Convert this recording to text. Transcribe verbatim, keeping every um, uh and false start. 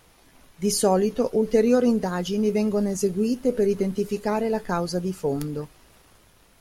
Di solito ulteriori indagini vengono eseguite per identificare la causa di fondo.